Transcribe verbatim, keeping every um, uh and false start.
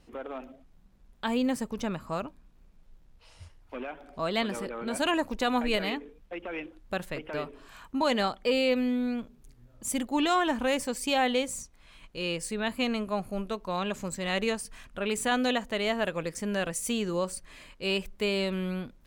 Perdón. ¿Ahí nos escucha mejor? Hola. Hola, hola, nos, hola, hola. Nosotros lo escuchamos ahí bien, ¿eh? Bien. Ahí está bien. Perfecto. Está bien. Bueno, eh, circuló en las redes sociales eh, su imagen en conjunto con los funcionarios realizando las tareas de recolección de residuos. Este,